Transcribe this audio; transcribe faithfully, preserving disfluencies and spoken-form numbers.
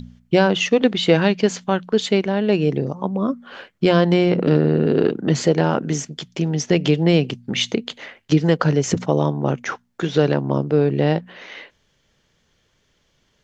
Ya şöyle bir şey, herkes farklı şeylerle geliyor ama yani e, mesela biz gittiğimizde Girne'ye gitmiştik. Girne Kalesi falan var. Çok güzel ama böyle